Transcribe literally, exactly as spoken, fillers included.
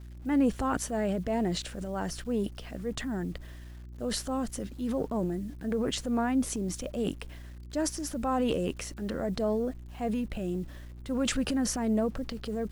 Many thoughts that I had banished for the last week had returned, those thoughts of evil omen under which the mind seems to ache, just as the body aches under a dull, heavy pain to which we can assign no particular